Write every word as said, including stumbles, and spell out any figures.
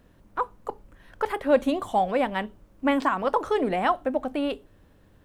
เอ้าก็ก็ถ้าเธอทิ้งของไว้อย่างนั้นแมงสาบมันก็ต้องขึ้นอยู่แล้วเป็นปกติ